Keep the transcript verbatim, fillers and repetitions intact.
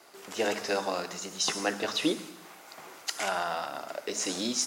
directeur des éditions Malpertuis, euh, essayiste,